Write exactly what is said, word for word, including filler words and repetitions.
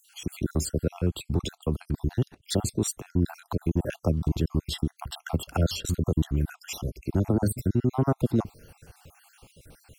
Jeśli konserwujecie budżetowe gminy, czas ustalny na kolejny etap będzie musimy poczekać, aż zdobędziemy nowe środki. Natomiast no na pewno